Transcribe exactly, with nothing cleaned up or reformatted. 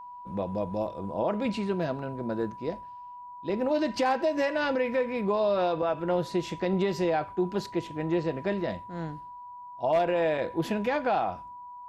और भी चीज़ों में हमने उनकी मदद किया। लेकिन वो तो चाहते थे ना अमेरिका की गो अपना उससे शिकंजे से, ऑक्टोपस के शिकंजे से निकल जाएं। और उसने क्या कहा,